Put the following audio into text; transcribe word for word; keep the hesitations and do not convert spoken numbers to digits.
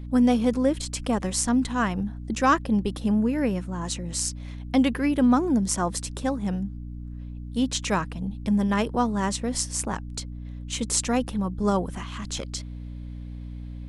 When they had lived together some time, the Draken became weary of Lazarus and agreed among themselves to kill him. Each Draken, in the night while Lazarus slept, should strike him a blow with a hatchet.